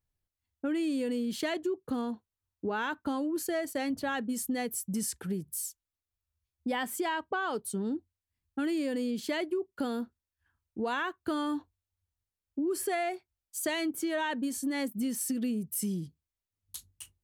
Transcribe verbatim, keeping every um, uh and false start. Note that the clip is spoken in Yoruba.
Rin ìrìn ìṣẹ́jú kan wá kan Wuse Central Business District. Yà sí apá ọ̀tún. Rin ìrìn ìṣẹ́jú kan wá kan Wuse Central Business District.